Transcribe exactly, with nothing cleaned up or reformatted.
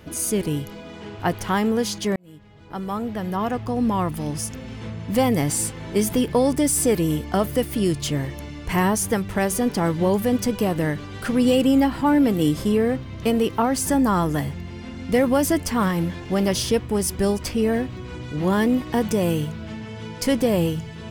City, a timeless journey among the nautical marvels. Venice is the oldest city of the future. Past and present are woven together, creating a harmony here in the Arsenale. There was a time when a ship was built here, one a day. Today,